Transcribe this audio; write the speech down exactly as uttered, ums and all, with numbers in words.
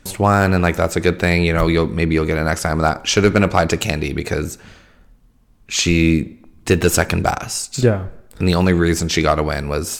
one, and like that's a good thing, you know, you'll maybe you'll get it next time. That should have been applied to Candy because she did the second best. Yeah. And the only reason she got a win was